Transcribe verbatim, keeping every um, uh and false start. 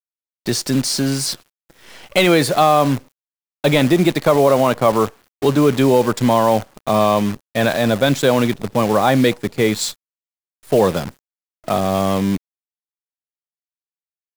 distances. Anyways, um, again, didn't get to cover what I want to cover. We'll do a do-over tomorrow, um, and and eventually I want to get to the point where I make the case for them. Um,